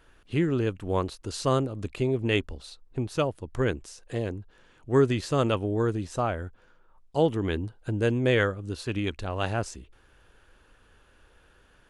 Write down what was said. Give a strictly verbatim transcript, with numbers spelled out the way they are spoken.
Here lived once the son of the king of Naples, himself a prince, and, worthy son of a worthy sire, alderman and then mayor of the city of Tallahassee.